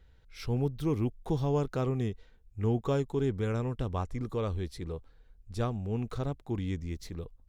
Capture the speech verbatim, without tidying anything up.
সমুদ্র রুক্ষ হওয়ার কারণে নৌকায় করে বেড়ানোটা বাতিল করা হয়েছিল, যা মন খারাপ করিয়ে দিয়েছিল।